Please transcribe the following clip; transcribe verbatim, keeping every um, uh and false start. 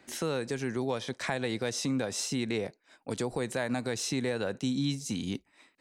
次就是如果是开了一个新的系列，我就会在那个系列的第一集